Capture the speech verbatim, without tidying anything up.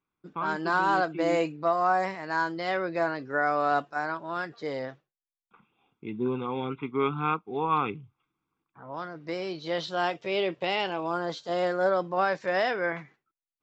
I'm not a big boy, and I'm never gonna grow up. I don't want to. You do not want to grow up? Why? I want to be just like Peter Pan. I want to stay a little boy forever.